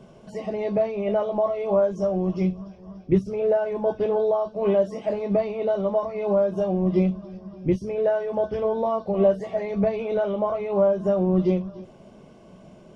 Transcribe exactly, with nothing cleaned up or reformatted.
سحر بين المرء وزوجه بسم الله يبطل الله كل سحر بين المرء وزوجه بسم الله يبطل الله كل سحر بين المرء وزوجه